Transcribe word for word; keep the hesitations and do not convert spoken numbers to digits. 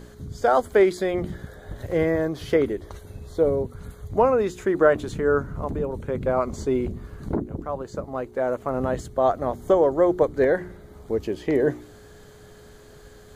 south facing and shaded. So one of these tree branches here, I'll be able to pick out and see, you know, probably something like that. I find a nice spot and I'll throw a rope up there, which is here.